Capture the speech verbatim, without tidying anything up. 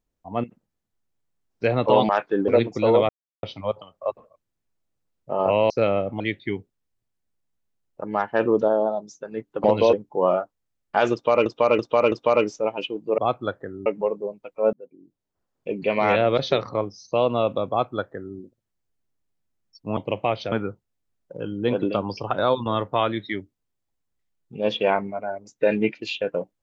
عملنا زي احنا اه، طبعا مع التليفونات متأخرين كلنا نصور. بقى عشان الوقت متأخر. اه. اه بس آه، على اليوتيوب. طب ما حلو ده، انا مستنيك تبعت لي نشوف. اللينك، وعايز اتفرج اتفرج اتفرج اتفرج الصراحه، اشوف دورك بعت لك ال... برضه وانت قائد الجماعه يا باشا المسلمين. خلصانة، ببعت لك ال... اسمه ما ترفعش ده، اللينك بتاع اللينك. المسرحية أول ما نرفعه على اليوتيوب. ماشي يا عم، انا مستنيك في الشات اهو.